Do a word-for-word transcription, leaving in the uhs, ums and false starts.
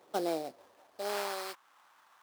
かね。えー